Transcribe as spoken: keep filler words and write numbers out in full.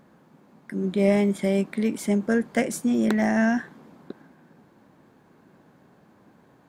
Kemudian saya klik sampel teksnya ialah